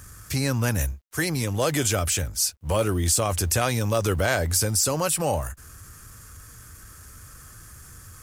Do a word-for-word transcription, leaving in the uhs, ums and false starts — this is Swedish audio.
P and linen, premium luggage options, buttery soft Italian leather bags, and so much more.